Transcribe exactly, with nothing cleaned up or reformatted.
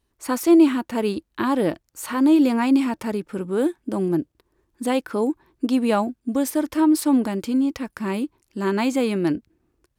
सासे नेहाथारि आरो सानै लेङाइ नेहाथारिफोरबो दंमोन, जायखौ गिबियाव बोसोरथाम समगान्थीनि थाखाय लानाय जायोमोन।